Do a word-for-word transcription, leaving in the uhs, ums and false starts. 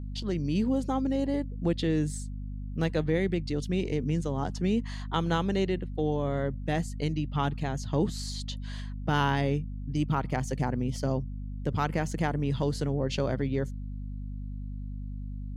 actually me who is nominated, which is like a very big deal to me. It means a lot to me. I'm nominated for Best Indie Podcast Host by the Podcast Academy. So the Podcast Academy hosts an award show every year